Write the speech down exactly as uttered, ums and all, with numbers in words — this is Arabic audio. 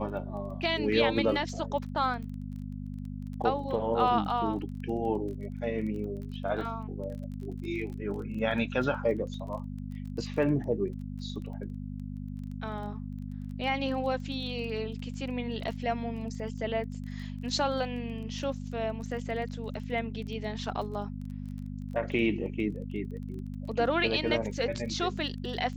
ولا آه. كان بيعمل ويلا نفسه قبطان او قبطان اه اه ودكتور ومحامي ومش عارف اه و- وايه وايه وايه يعني كذا حاجة بصراحة. بس فيلم حلو يعني قصته حلوة. اه يعني هو في الكثير من الافلام والمسلسلات. ان شاء الله نشوف مسلسلات وافلام جديدة ان شاء الله. أكيد أكيد أكيد أكيد أكيد وضروري كده كده انك ت- هنتكلم تشوف تاني. ال- الافلام